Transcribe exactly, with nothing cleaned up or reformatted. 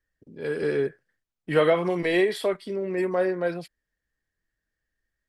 É, jogava no meio, só que num meio mais, mais